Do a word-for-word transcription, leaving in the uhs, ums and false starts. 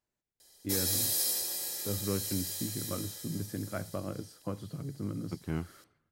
eher so das Wörtchen, mit dem alles ein bisschen greifbarer ist, heutzutage zumindest. Okay.